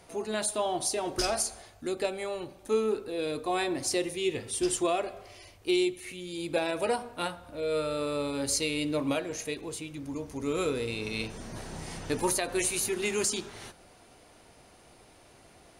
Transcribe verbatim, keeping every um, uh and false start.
pour l'instant, c'est en place. Le camion peut euh, quand même servir ce soir. Et puis, ben voilà, hein, euh, c'est normal, je fais aussi du boulot pour eux. Et c'est pour ça que je suis sur l'île aussi.